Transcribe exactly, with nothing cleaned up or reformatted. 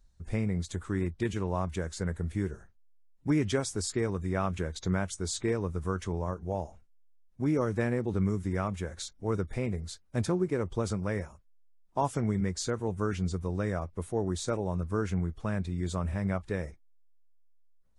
paintings to create digital objects in a computer. We adjust the scale of the objects to match the scale of the virtual art wall. We are then able to move the objects, or the paintings, until we get a pleasant layout. Often we make several versions of the layout before we settle on the version we plan to use on Hang Up Day.